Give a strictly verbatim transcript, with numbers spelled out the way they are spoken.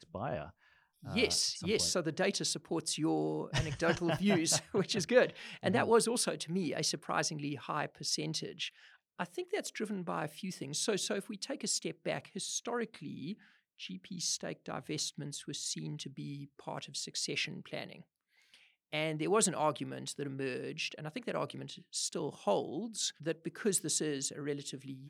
buyer. Uh, yes, yes. Point. So the data supports your anecdotal views, which is good. And mm-hmm. that was also, to me, a surprisingly high percentage. I think that's driven by a few things. So, so if we take a step back, historically, G P stake divestments were seen to be part of succession planning. And there was an argument that emerged, and I think that argument still holds, that because this is a relatively